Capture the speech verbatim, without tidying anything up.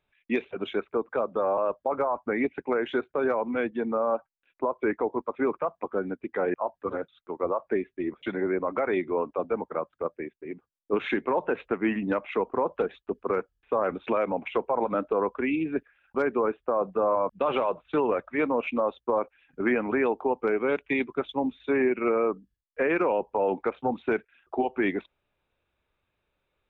iesēdušies kaut kādā pagātnē, ieciklējušies tajā un mēģina Latviju kaut kur pat vilkt atpakaļ, ne tikai apturēt kaut kādu attīstību, šī negadījumā garīgo un tā demokrātisku attīstību. Uz šī protesta viļņa ap šo protestu pret Saeimas lēmumu, šo parlamentāro krīzi, veidojas tāda dažāda cilvēku vienošanās par vienu lielu kopēju vērtību, kas mums ir Eiropa un kas mums ir kopīgas.